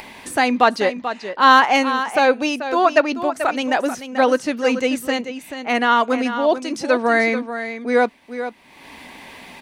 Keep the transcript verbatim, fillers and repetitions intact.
Same budget. Same budget. Uh, and uh, so and we so thought we that we'd booked that something, that, was something that was relatively, relatively decent. decent. And uh, when and, we walked, uh, when into, we walked the room, into the room, we were... We were